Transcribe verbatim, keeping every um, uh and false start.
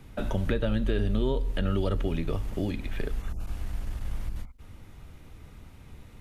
completamente desnudo en un lugar público. Uy, qué feo.